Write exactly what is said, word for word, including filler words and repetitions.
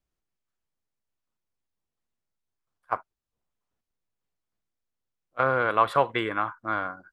ครับเออเราโชคดีเนาะเออ